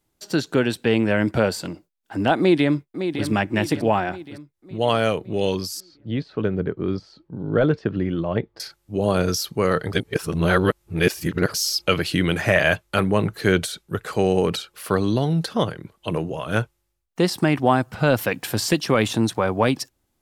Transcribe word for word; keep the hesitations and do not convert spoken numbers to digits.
as good as being there in person. And that medium, medium was magnetic medium, wire. Medium, medium, wire was useful in that it was relatively light. Wires were of a human hair, and one could record for a long time on a wire. This made wire perfect for situations where weight